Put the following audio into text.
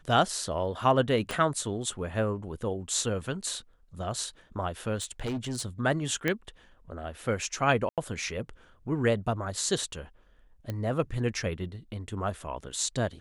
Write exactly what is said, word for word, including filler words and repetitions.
Thus all holiday councils were held with old servants. Thus my first pages of manuscript, when I first tried authorship, were read by my sister, and never penetrated into my father's study.